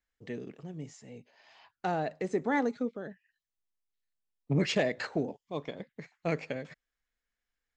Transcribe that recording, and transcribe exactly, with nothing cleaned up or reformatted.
Dude, let me see. Uh, is it Bradley Cooper? Okay, cool. Okay. Okay.